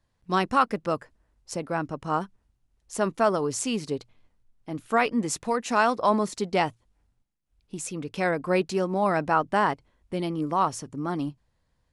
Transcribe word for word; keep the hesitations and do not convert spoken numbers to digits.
"My pocketbook," said Grandpapa. "Some fellow has seized it, and frightened this poor child almost to death. He seemed to care a great deal more about that than any loss of the money."